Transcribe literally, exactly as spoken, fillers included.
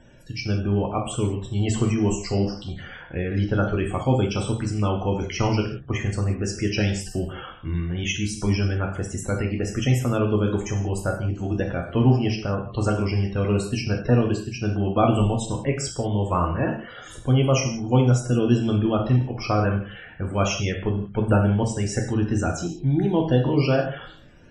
było absolutnie, nie schodziło z czołówki literatury fachowej, czasopism naukowych, książek poświęconych bezpieczeństwu. Jeśli spojrzymy na kwestię strategii bezpieczeństwa narodowego w ciągu ostatnich dwóch dekad, to również to, to zagrożenie terrorystyczne, terrorystyczne było bardzo mocno eksponowane, ponieważ wojna z terroryzmem była tym obszarem właśnie pod, poddanym mocnej sekurytyzacji, mimo tego, że